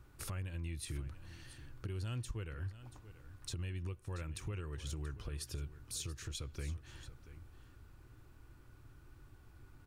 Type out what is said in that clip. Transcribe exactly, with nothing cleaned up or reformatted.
find it on YouTube. But it was on Twitter. So maybe look for it on Twitter, which is a weird place to search for something.